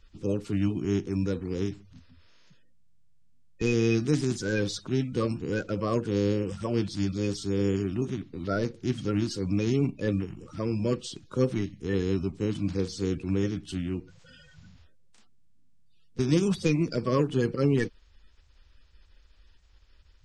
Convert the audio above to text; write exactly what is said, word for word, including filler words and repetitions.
thought for you uh, in that way. Uh, this is a screen dump uh, about uh, how it is uh, looking like if there is a name and how much coffee uh, the person has uh, donated to you. The new thing about uh, Buy Me a